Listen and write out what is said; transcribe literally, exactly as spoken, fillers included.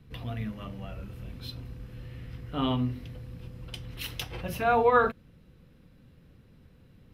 plenty of level out of the thing. So um, that's how it works.